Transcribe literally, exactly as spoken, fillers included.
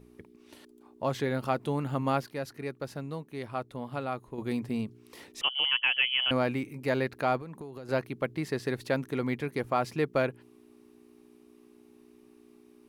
Australian खातून Hamas के अस्करियत पसंदों के हाथों हलाक हो गई थीं। वाली गैलेट कार्बन को गजा की पट्टी से सिर्फ चंद किलोमीटर के फासले पर